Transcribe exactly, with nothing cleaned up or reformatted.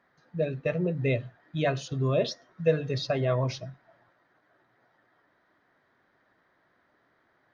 del terme d'Er i al sud-oest del de Sallagosa.